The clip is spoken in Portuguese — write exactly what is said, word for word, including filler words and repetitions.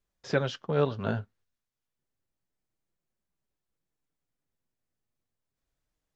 cenas com eles, né?